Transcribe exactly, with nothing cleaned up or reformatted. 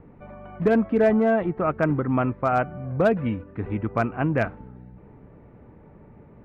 dan kiranya itu akan bermanfaat bagi kehidupan Anda.